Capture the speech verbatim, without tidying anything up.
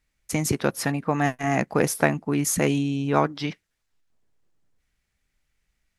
in situazioni come questa in cui sei oggi?